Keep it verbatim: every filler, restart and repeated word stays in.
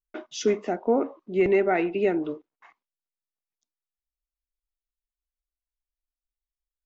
Suitzako Geneva hirian du.